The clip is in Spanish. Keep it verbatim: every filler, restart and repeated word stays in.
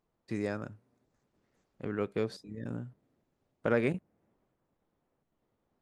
Obsidiana. El bloque de obsidiana. ¿Para qué?